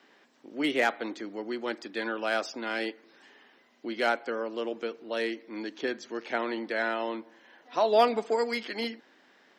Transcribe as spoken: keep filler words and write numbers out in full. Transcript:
We happened to, where we went to dinner last night, we got there a little bit late, and the kids were counting down. How long before we can eat?